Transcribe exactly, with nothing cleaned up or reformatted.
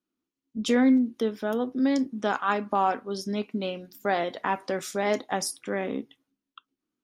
During development, the iBot was nicknamed Fred after Fred Astaire.